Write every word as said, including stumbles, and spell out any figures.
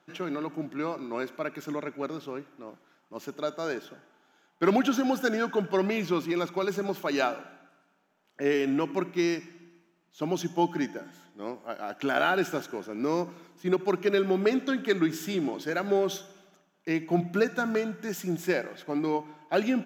hecho y no lo cumplió, no es para que se lo recuerdes hoy, no, no se trata de eso. Pero muchos hemos tenido compromisos y en las cuales hemos fallado, eh, no porque somos hipócritas, ¿no? A, a aclarar estas cosas, no, sino porque en el momento en que lo hicimos éramos eh, completamente sinceros. Cuando alguien